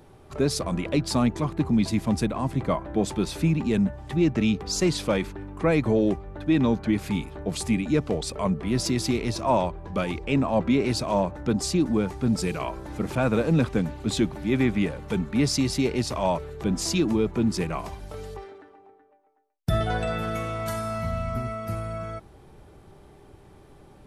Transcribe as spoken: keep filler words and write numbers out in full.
Dis aan die Uitsaai Klagtekommissie van Suid-Afrika, posbus vier een twee drie ses vyf, Craig Hall twee nul twee vier, of stuur 'n e-pos aan b c c s a by n a b s a punt co punt z a. Vir verdere inligting, besoek w w w punt b c c s a punt co punt z a.